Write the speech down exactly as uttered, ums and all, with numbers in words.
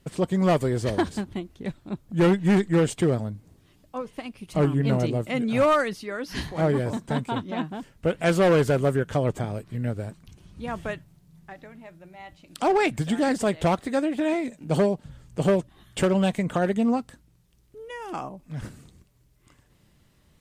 It's looking lovely as always. Thank you. You're, you. Yours too, Ellen. Oh, thank you, Tom. Oh, you know Indeed. I love And uh, yours, yours as well. Oh, yes, thank you. Yeah. But as always, I love your color palette. You know that. Yeah, but I don't have the matching. Oh, wait. Did you guys, today. like, talk together today? The whole the whole turtleneck and cardigan look? No.